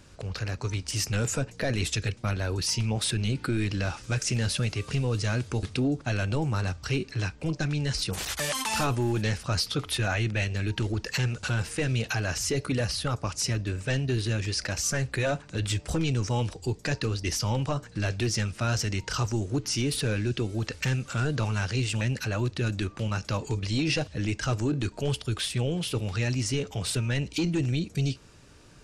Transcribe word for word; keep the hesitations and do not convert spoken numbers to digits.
contre la covid dix-neuf. Kailesh Jagtpal a aussi mentionné que la vaccination était primordiale pour tout à la normale après la contamination. Travaux d'infrastructure à Eben, l'autoroute M un fermée à la circulation à partir de vingt-deux heures jusqu'à cinq heures du premier novembre au quatorze décembre. La deuxième phase des travaux routiers sur l'autoroute M un dans la région à la hauteur de Pont-Matar oblige. Les travaux de construction seront réalisés en semaine et de nuit uniquement.